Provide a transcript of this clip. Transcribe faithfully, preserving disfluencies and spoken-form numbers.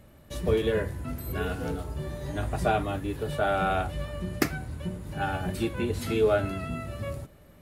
spoiler na ano na kasama dito sa uh, G T S B one